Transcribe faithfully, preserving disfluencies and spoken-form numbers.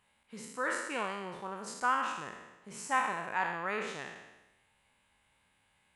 His first feeling was one of astonishment, his second of admiration.